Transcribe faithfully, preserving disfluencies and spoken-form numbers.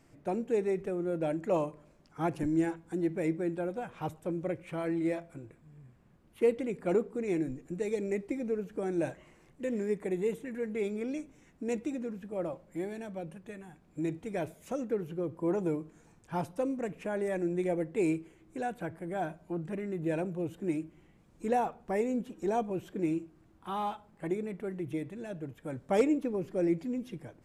తంతు ఏదైతే ఉందో దాంట్లో ఆచమ్య అని చెప్పి అయిపోయిన తర్వాత హస్తం ప్రక్షాళ్య అంటే చేతిని కడుక్కుని అని ఉంది. అంతేగాని నెత్తికి తుడుచుకోవాలా అంటే నువ్వు ఇక్కడ చేసినటువంటి ఎంగిల్ని నెత్తికి తుడుచుకోవడం ఏమైనా పద్ధతేనా? నెత్తికి అస్సలు తుడుచుకోకూడదు. హస్తం ప్రక్షాళ్య అని ఉంది కాబట్టి ఇలా చక్కగా ఉద్ధరిని జలం పోసుకుని ఇలా పైనుంచి ఇలా పోసుకుని ఆ కడిగినటువంటి చేతిని ఇలా తుడుచుకోవాలి. పైనుంచి పోసుకోవాలి, ఇటు నుంచి కాదు.